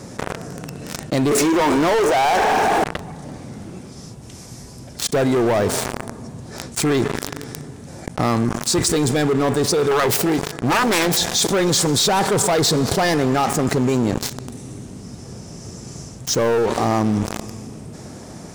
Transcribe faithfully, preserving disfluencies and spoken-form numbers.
And if you don't know that, study your wife. Three. Um, six things men would know if they study their wife. Three. Romance springs from sacrifice and planning, not from convenience. So, um,